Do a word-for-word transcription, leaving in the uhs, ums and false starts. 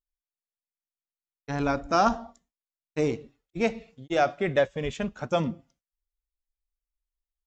कहलाता है। ठीक है, ये आपकी डेफिनेशन खत्म।